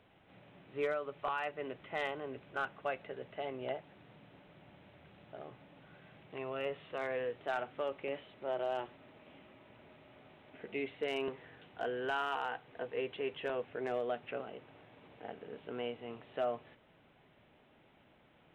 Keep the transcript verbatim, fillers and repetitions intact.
zero, the five, and the ten, and it's not quite to the ten yet. So, anyways, sorry that it's out of focus, but uh, producing a lot of H H O for no electrolyte. That is amazing. So.